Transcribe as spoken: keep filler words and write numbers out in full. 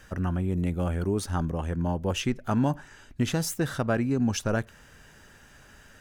برنامه نگاه روز همراه ما باشید. اما نشست خبری مشترک